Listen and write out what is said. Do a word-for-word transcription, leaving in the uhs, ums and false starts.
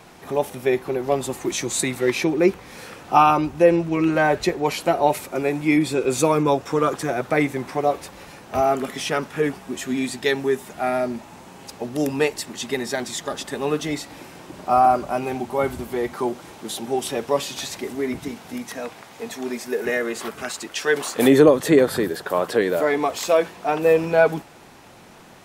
off the vehicle, it runs off, which you'll see very shortly. Um, then we'll uh, jet wash that off and then use a, a Zymol product, a, a bathing product, um, like a shampoo, which we'll use again with um, a wool mitt, which again is anti-scratch technologies. Um, and then we'll go over the vehicle with some horsehair brushes just to get really deep detail into all these little areas and the plastic trims. It needs a lot of T L C, this car, I'll tell you that. Very much so. And then uh, we'll